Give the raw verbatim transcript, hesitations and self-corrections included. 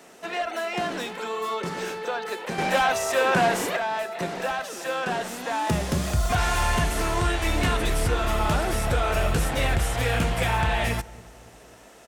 Наверное, найдут, только когда все растает, когда все растает. Поцелуй меня в лицо, здорово снег сверкает.